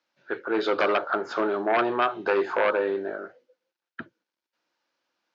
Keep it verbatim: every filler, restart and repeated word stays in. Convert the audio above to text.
È preso dalla canzone omonima dei Foreigner.